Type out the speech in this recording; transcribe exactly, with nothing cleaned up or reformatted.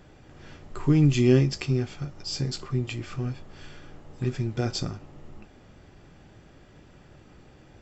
Queen G eight, King F six, Queen G five. Anything better?